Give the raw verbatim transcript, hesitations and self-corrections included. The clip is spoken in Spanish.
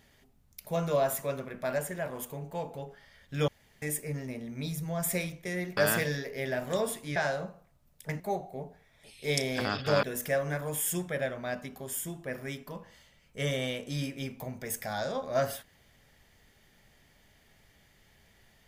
Cuando, hace, cuando preparas el arroz con coco, lo haces en el mismo aceite del ah. el, el arroz y el coco, eh, entonces queda un arroz súper aromático, súper rico, eh, y, y con pescado. ¡Ah!